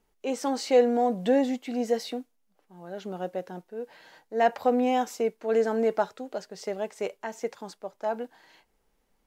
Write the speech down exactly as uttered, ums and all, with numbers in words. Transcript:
essentiellement deux utilisations. Enfin, voilà, je me répète un peu. La première, c'est pour les emmener partout, parce que c'est vrai que c'est assez transportable.